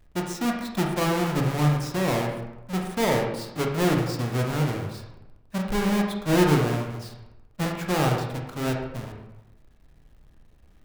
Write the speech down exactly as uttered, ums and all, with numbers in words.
It seeks to find in oneself the faults that may exist in others, and perhaps greater ones, and tries to correct them.